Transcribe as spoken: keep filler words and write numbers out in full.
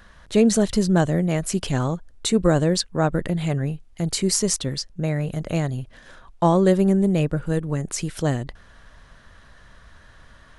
James left his mother, Nancy Kell, two brothers, Robert and Henry, and two sisters, Mary and Annie, all living in the neighborhood whence he fled.